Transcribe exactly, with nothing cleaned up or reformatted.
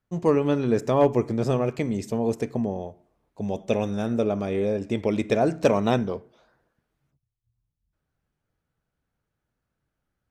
Un problema en el estómago porque no es normal que mi estómago esté como, como tronando la mayoría del tiempo, literal tronando.